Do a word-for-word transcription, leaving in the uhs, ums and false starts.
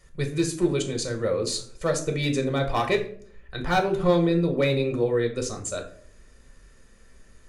With this foolishness I rose, thrust the beads into my pocket, and paddled home in the waning glory of the sunset.